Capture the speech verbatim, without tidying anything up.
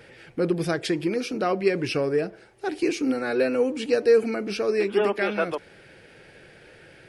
Με το που θα ξεκινήσουν τα όποια επεισόδια, θα αρχίσουν να λένε ούψ, γιατί έχουμε επεισόδια και τι κάνουμε.